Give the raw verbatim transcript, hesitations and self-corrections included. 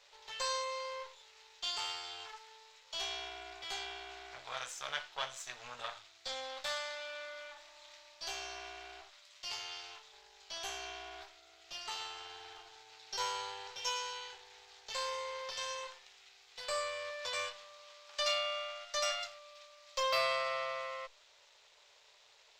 Agora só na corda segunda, ó.